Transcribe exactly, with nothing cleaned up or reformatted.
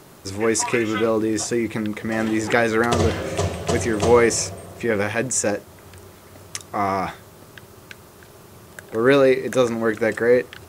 voice capabilities, so you can command these guys around with, with your voice if you have a headset. Uh, but really, it doesn't work that great.